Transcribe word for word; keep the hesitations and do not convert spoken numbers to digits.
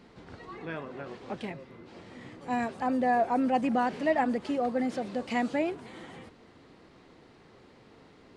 Okay. Uh, I'm the I'm Radhi Bartlett. I'm the key organizer of the campaign.